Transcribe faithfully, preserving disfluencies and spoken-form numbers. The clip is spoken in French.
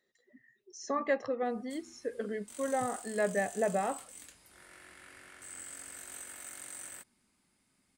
cent quatre-vingt-dix rue Paulin Labarre